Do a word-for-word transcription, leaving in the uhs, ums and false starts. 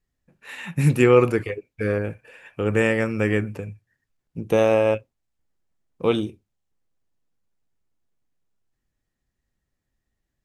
دي برضه كانت آه، أغنية جامدة جدا. انت قولي.